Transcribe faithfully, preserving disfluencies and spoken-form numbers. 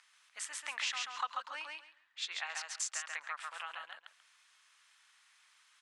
Is this thing shown publicly? She asked, stamping her foot on it.